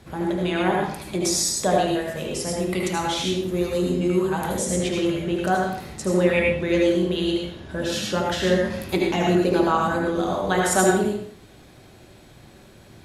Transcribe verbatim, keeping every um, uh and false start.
front of the mirror and study her face. Like you could tell she really knew how to accentuate makeup to where it really made her structure and everything about her glow. Like some people